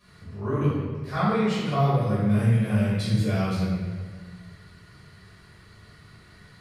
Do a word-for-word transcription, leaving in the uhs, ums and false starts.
Brutal. Comedy in Chicago in like ninety-nine, two thousand.